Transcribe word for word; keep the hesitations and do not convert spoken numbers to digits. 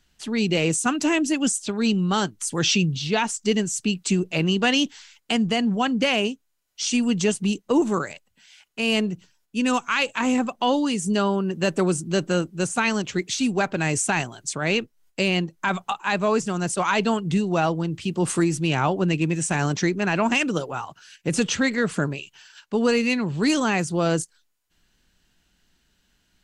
three days. Sometimes it was three months where she just didn't speak to anybody. And then one day she would just be over it. And, you know, I, I have always known that there was that the, the silent treat, she weaponized silence. Right. And I've, I've always known that. So I don't do well when people freeze me out, when they give me the silent treatment. I don't handle it well. It's a trigger for me. But what I didn't realize was